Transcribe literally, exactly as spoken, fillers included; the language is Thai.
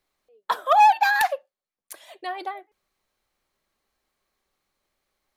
โอ้ยได้ได้ได้